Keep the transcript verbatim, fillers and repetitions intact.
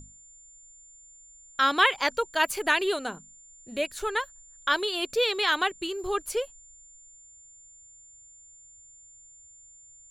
আমার এত কাছে দাঁড়িয়ো না! দেখছো না আমি এটিএমে আমার পিন ভরছি?